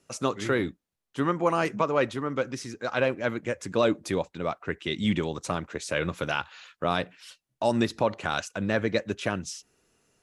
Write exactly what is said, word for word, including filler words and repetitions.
That's not really? true. Do you remember when I, by the way, do you remember, this is, I don't ever get to gloat too often about cricket. You do all the time, Chris, so enough of that, right? On this podcast, I never get the chance